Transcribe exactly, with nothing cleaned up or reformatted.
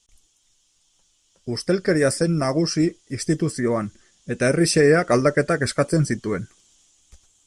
Ustelkeria zen nagusi instituzioan, eta herri xeheak aldaketak eskatzen zituen.